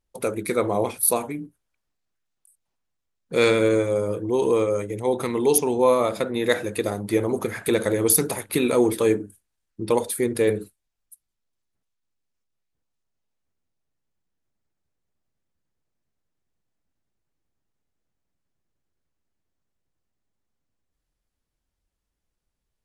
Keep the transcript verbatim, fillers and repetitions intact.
كنت قبل كده مع واحد صاحبي. آه لو- آه، يعني هو كان من الأقصر، وهو خدني رحلة كده عندي. أنا ممكن أحكي لك عليها، بس أنت حكي لي الأول. طيب أنت رحت فين تاني؟